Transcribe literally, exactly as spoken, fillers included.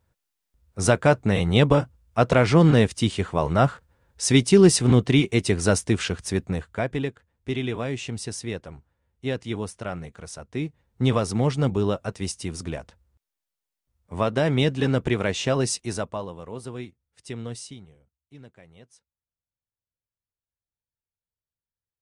Закатное небо, отраженное в тихих волнах, светилось внутри этих застывших цветных капелек переливающимся светом, и от его странной красоты невозможно было отвести взгляд. Вода медленно превращалась из опалово-розовой в темно-синюю, и, наконец,